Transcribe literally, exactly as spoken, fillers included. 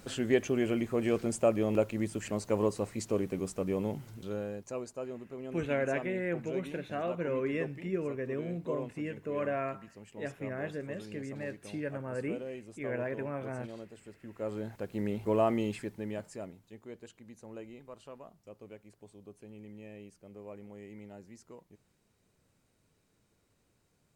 Pierwszy wieczór, jeżeli chodzi o ten stadion dla kibiców Śląska Wrocław w historii tego stadionu, że cały stadion wypełniony. Pues la verdad que un poco estresado, pero hoy en tío porque tengo un concierto ahora a finales de mes que viene Chile a Madrid y la verdad que tengo unas ganas. Też przez piłkarzy takimi golami i świetnymi akcjami. Dziękuję też kibicom Legii Warszawa za to, w jaki sposób docenili mnie i skandowali moje imię i nazwisko.